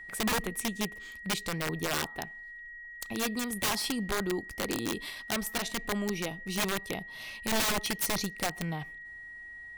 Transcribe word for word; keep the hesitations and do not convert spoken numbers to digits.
Jak se budete cítit, když to neuděláte? Jedním z dalších bodů, který vám strašně pomůže v životě, je naučit se říkat ne.